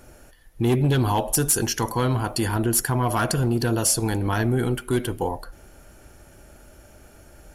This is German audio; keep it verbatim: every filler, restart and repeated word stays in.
Neben dem Hauptsitz in Stockholm hat die Handelskammer weitere Niederlassungen in Malmö und Göteborg.